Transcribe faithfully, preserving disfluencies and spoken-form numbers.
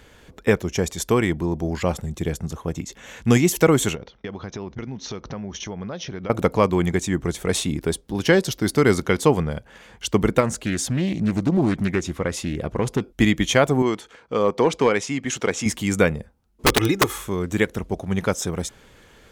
Эту часть истории было бы ужасно интересно захватить. Но есть второй сюжет. Я бы хотел вернуться к тому, с чего мы начали, да, к докладу о негативе против России. То есть получается, что история закольцованная, что британские СМИ не выдумывают негатив о России, а просто перепечатывают э, то, что о России пишут российские издания. Петр Лидов, директор по коммуникации в России.